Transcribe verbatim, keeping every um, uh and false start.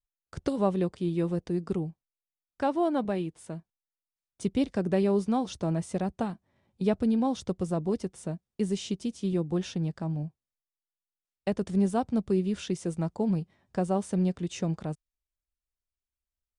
Кто вовлек ее в эту игру? Кого она боится? Теперь, когда я узнал, что она сирота, я понимал, что позаботиться и защитить ее больше некому. Этот внезапно появившийся знакомый казался мне ключом к развитию.